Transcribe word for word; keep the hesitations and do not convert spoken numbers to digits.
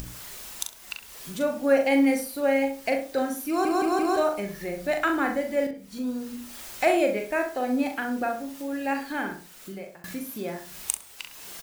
Dzogoe ene sue etɔ̃ siwo tɔ eve ƒe amadede dzĩ eye ɖeka tɔ nye aŋgba ƒuƒu la hã le afi sia.